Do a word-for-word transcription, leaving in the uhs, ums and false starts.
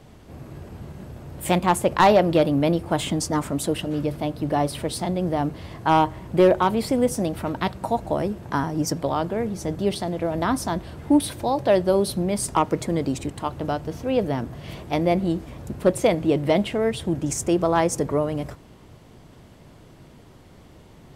Fantastic. I am getting many questions now from social media. Thank you guys for sending them. Uh, they're obviously listening from at Kokoy. Uh, he's a blogger. He said, Dear Senator Onasan, whose fault are those missed opportunities? You talked about the three of them. And then he, he puts in the adventurers who destabilized the growing economy.